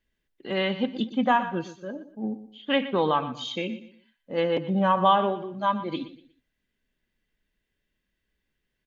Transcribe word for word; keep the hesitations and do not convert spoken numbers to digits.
Eee, hep iktidar hırsı. Bu sürekli olan bir şey. Eee, dünya var olduğundan beri